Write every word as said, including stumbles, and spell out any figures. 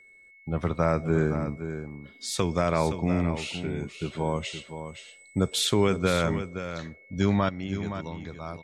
Na verdade, na verdade saudar, saudar alguns, alguns de vós, de vós na pessoa, na pessoa da, de uma amiga de longa data.